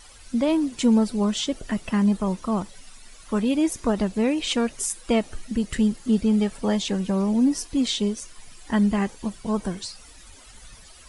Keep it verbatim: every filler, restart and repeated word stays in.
then you must worship a cannibal god, for it is but a very short step between eating the flesh of your own species and that of others.